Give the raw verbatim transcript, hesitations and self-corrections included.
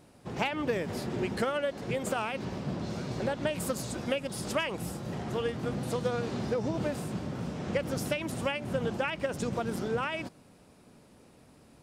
Hemmed it, we curl it inside, and that makes it, make it strength. So, the, so the, the hoop is, gets the same strength than the diecast hoop, but it's light.